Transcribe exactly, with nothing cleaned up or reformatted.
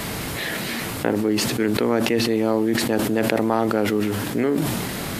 Arba į stiprintuvą tiesiai jau vyks net ne per magą, žodžiu. Nu,